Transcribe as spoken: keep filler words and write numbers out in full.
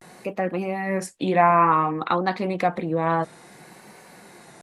que tal vez ir a a una clínica privada.